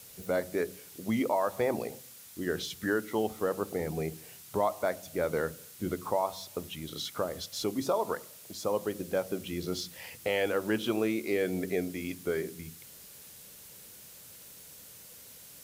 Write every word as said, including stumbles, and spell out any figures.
The fact that we are family. We are spiritual, forever family, brought back together through the cross of Jesus Christ. So we celebrate. We celebrate the death of Jesus. And originally in, in the, the, the